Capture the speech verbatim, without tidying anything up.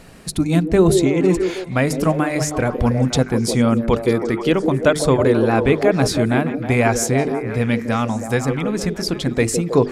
Estudiante o si eres maestro o maestra, pon mucha atención porque te quiero contar sobre la beca nacional de hacer de McDonald's. Desde mil novecientos ochenta y cinco